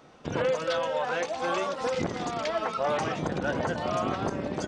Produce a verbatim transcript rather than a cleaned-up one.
Rechts, links.